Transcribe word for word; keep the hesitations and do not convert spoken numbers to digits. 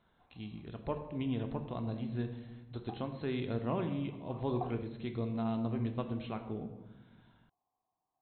taki raport, mini raportu analizy dotyczącej roli obwodu krakowieckiego na nowym jedwabnym szlaku.